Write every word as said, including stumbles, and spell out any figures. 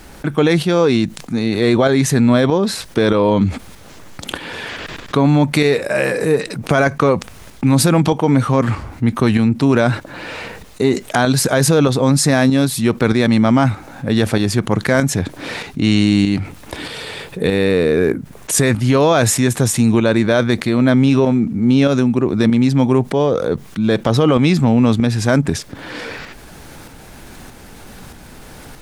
el colegio y, y igual hice nuevos, pero como que eh, para conocer un poco mejor mi coyuntura, eh, al, a eso de los once años yo perdí a mi mamá. Ella falleció por cáncer y eh, se dio así esta singularidad de que un amigo mío de, un gru- de mi mismo grupo eh, le pasó lo mismo unos meses antes.